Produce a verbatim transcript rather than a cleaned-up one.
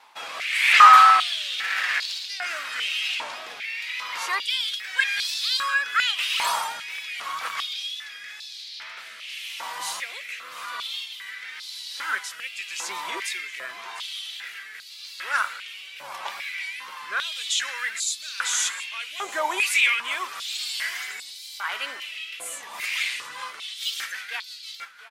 Never expected to see you two again. Wow. Now that you're in Smash, I won't go easy on you. Fighting.